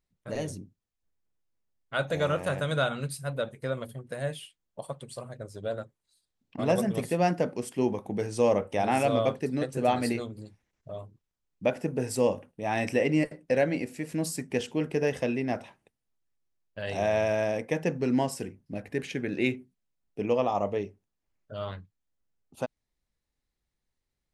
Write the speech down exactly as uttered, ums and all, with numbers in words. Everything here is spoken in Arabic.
ايوه. لازم. حتى جربت آه اعتمد على نوتس حد قبل كده، ما فهمتهاش واخدته بصراحه كان زباله. وانا لازم برضو بس. تكتبها انت باسلوبك وبهزارك. يعني انا لما بالظبط بكتب نوتس حته بعمل ايه؟ الاسلوب دي. اه. بكتب بهزار، يعني تلاقيني رامي افيه في نص الكشكول كده يخليني اضحك. ايوه. آه كاتب بالمصري، ما اكتبش بالايه، باللغة العربية. اه.